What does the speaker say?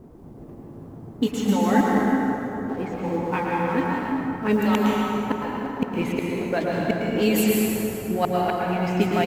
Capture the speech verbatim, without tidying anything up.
Ignore. I'm not. But it is what I use in my